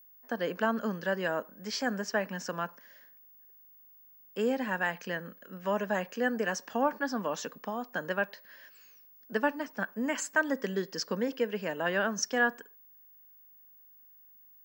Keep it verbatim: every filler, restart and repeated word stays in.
Ibland undrade jag, det kändes verkligen som att är det här verkligen, var det verkligen deras partner som var psykopaten? Det var, det var nästan, nästan lite lyteskomik över det hela. Jag önskar att